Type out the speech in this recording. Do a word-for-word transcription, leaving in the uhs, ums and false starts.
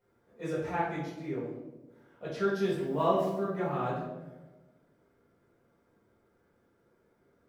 is a package deal. A church's love for God